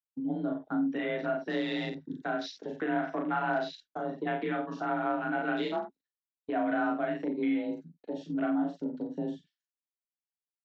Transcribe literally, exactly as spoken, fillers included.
mundo. Antes, hace las tres primeras jornadas, parecía que íbamos a ganar la liga y ahora parece que, que es un drama esto. Entonces,